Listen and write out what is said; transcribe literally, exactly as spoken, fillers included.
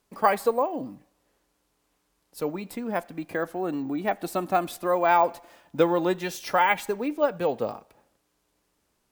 Christ alone. So we too have to be careful, and we have to sometimes throw out the religious trash that we've let build up.